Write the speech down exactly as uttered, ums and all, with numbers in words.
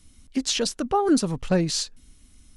It's just the bones of a place.